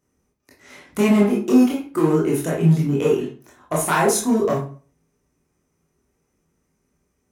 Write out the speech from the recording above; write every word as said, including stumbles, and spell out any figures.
Det er nemlig ikke gået efter en lineal, og fejlskud og